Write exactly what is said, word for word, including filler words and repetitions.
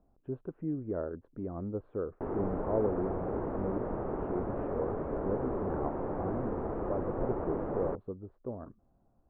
Just a few yards beyond the surf, being probably on the smooth, shady shore, was now unknown by the pitiless wails of the storm.